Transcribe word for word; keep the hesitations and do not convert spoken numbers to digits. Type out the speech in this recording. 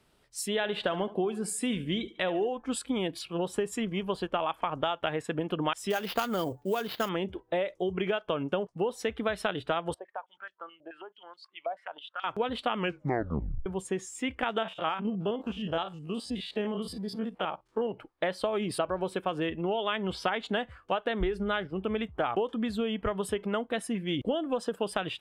Se alistar uma coisa, servir é outros quinhentos. Se você servir, você tá lá fardado, tá recebendo tudo mais. Se alistar, não. O alistamento é obrigatório. Então, você que vai se alistar, você que tá completando dezoito anos e vai se alistar, o alistamento é você se cadastrar no banco de dados do sistema do serviço militar. Pronto, é só isso. Dá pra você fazer no online, no site, né? Ou até mesmo na junta militar. Outro bizu aí pra você que não quer servir. Quando você for se alistar,